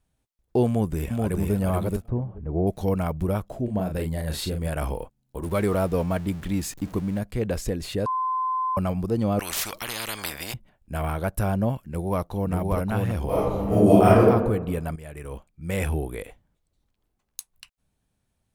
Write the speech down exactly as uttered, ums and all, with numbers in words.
Ũmũthĩ arĩ mũthenya wa gatatũ nĩguo gũkorwo na mbura kuma thaa inyanya cia mĩaraho. Ũrugarĩ ũrathoma degrees ikũmi na kenda Celsius. Ona mũthenya wa rũciũ arĩ aramithi na wa gatano nĩguo gũgakorwo na mbura na heho. Ũguo wa kwendia na mĩarĩro mehũge.